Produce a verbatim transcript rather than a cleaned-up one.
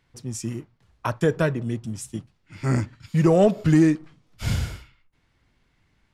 Let me say, Arteta, they make mistake. You don't play